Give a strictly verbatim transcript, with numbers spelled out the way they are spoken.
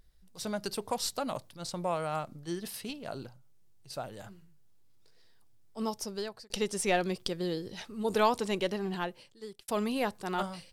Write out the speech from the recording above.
Och som jag inte tror kostar något, men som bara blir fel i Sverige. Mm. Och något som vi också kritiserar mycket, vi moderater tänker, det är den här likformigheten. Att